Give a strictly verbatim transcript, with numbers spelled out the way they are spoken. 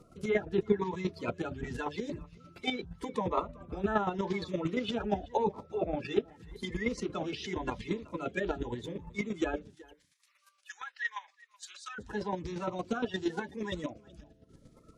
rivière décolorée qui a perdu les argiles. Et tout en bas, on a un horizon légèrement ocre-orangé qui, lui, s'est enrichi en argile, qu'on appelle un horizon illuvial. Tu vois, Clément, ce sol présente des avantages et des inconvénients.